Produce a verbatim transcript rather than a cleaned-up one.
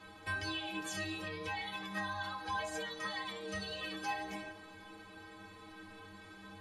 年轻人啊，我想问一问。